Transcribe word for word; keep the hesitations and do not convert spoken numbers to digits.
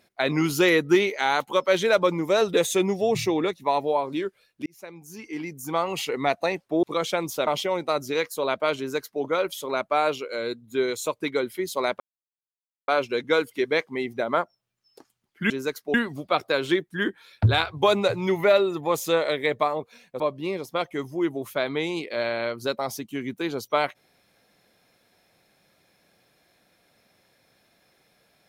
à nous aider à propager la bonne nouvelle de ce nouveau show-là qui va avoir lieu les samedis et les dimanches matin pour prochaine semaine. On est en direct sur la page des Expos Golf, sur la page euh, de Sortez Golfer, sur la page de Golf Québec, mais évidemment, plus les expos, plus vous partagez, plus la bonne nouvelle va se répandre. Ça va bien, j'espère que vous et vos familles, euh, vous êtes en sécurité, j'espère